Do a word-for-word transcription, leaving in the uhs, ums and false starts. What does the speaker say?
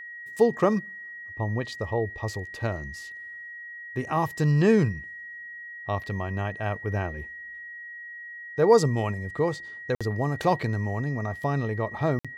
fulcrum upon which the whole puzzle turns. The afternoon after my night out with Ali. There was a morning, of course. There was a one o'clock in the morning when I finally got home,